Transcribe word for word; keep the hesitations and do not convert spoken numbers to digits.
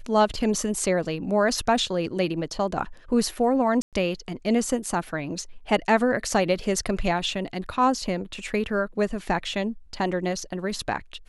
loved him sincerely, more especially Lady Matilda, whose forlorn state and innocent sufferings had ever excited his compassion and caused him to treat her with affection, tenderness, and respect.